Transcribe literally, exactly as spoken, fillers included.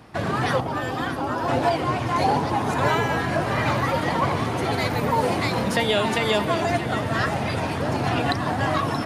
Xe vô, xe vô.